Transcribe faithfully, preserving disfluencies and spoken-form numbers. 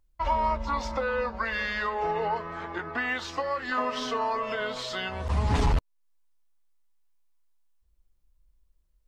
Heart's a stereo, it beats for you, so listen.